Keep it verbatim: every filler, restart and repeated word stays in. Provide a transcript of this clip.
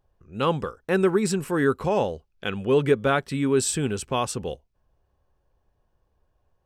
number, and the reason for your call, and we'll get back to you as soon as possible.